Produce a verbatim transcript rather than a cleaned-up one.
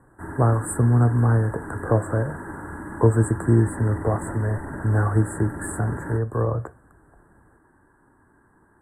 While someone admired the Prophet, others accused him of blasphemy, and now he seeks sanctuary abroad.